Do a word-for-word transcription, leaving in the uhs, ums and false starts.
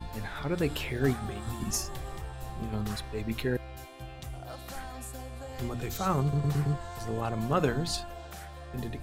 And how do they carry babies? You know, this baby carrier. And what they found is a lot of mothers tended to